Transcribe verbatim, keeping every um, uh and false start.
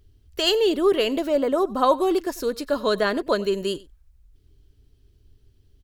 తేనీరు రెండువేలలో భౌగోళిక సూచిక హోదాను పొందింది.